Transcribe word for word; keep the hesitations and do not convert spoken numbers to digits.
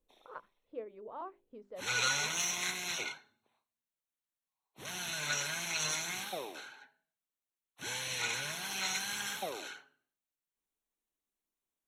Ah, here you are, he said. Oh. Oh.